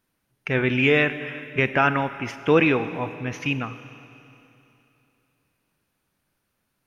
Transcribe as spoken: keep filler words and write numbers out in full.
Cavaliere Gaetano Pistorio of Messina.